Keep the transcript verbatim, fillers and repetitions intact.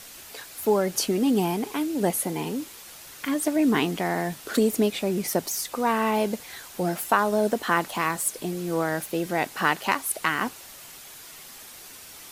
for tuning in and listening. As a reminder, please make sure you subscribe or follow the podcast in your favorite podcast app.